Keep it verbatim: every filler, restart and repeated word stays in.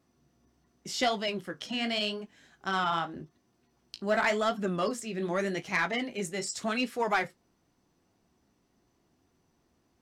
shelving for canning. Um, what I love the most, even more than the cabin, is this twenty-four by